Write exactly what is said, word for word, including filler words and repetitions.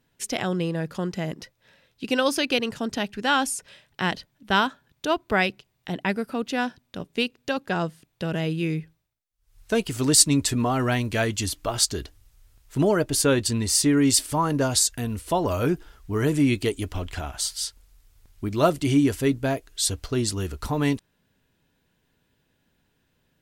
to El Nino content. You can also get in contact with us at the dot break at agriculture dot vic dot gov dot a u. Thank you for listening to My Rain Gauge is Busted. For more episodes in this series, find us and follow wherever you get your podcasts. We'd love to hear your feedback, so please leave a comment.